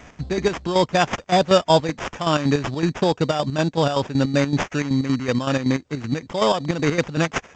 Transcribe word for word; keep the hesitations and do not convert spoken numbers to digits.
biggest broadcast ever of its kind as we talk about mental health in the mainstream media. My name is Mick Coyle. I'm going to be here for the next